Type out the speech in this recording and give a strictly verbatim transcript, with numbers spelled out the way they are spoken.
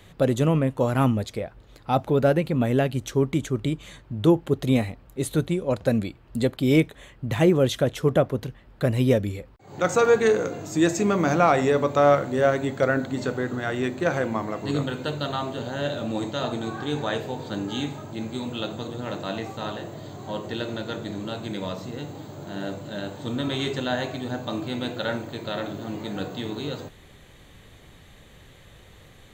परिजनों में कोहराम मच गया। आपको बता दें कि महिला की छोटी छोटी दो पुत्रियां हैं, स्तुति और तन्वी, जबकि एक ढाई वर्ष का छोटा पुत्र कन्हैया भी है। डॉक्टर साहब कि सीएससी में महिला आई है, बताया गया है कि करंट की चपेट में आई है, क्या है मामला? देखिए, मृतक का नाम जो है मोहिता अग्निहोत्री, वाइफ ऑफ संजीव, जिनकी उम्र लगभग जो है अड़तालीस साल है और तिलक नगर बिधुना की निवासी है। सुनने में ये चला है कि जो है पंखे में करंट के कारण जो है उनकी मृत्यु हो गई।